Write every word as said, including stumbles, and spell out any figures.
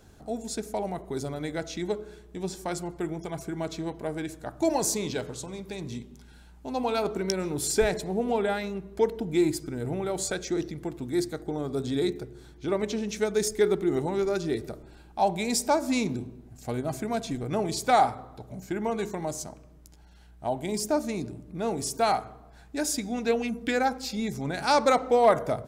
Ou você fala uma coisa na negativa e você faz uma pergunta na afirmativa para verificar. Como assim, Jefferson? Não entendi. Vamos dar uma olhada primeiro no sétimo, vamos olhar em português primeiro. Vamos olhar o sete e oito em português, que é a coluna da direita. Geralmente a gente vê a da esquerda primeiro, vamos ver da direita. Alguém está vindo. Falei na afirmativa. Não está. Estou confirmando a informação. Alguém está vindo. Não está. E a segunda é um imperativo, né? Abra a porta.